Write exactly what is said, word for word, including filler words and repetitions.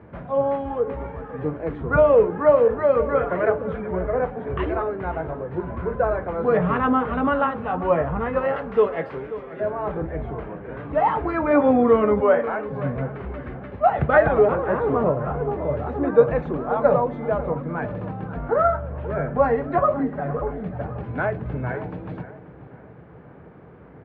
Oh, don't extra. Bro, bro, bro, bro. Camera push boy, camera push. Camera na na boy. Bul dala camera. Boy, halama halama laaj la boy. Hana yo ya don't extra. Ya ma don't extra boy. Ya we we wo wo no boy. Boy, bye na. Halama ho. Halama ho. Ask me don't extra. I'm going to see that talk tonight. Huh? Yeah. Boy, you never freestyle. Night tonight.